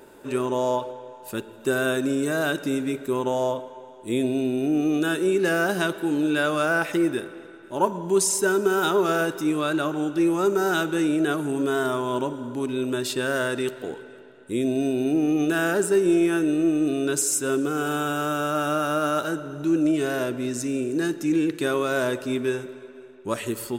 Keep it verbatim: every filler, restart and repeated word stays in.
فجرا فالتاليات ذكرا إن إلهكم لواحد رب السماوات والأرض وما بينهما ورب المشارق إنا زينا السماء الدنيا بزينة الكواكب وحفظ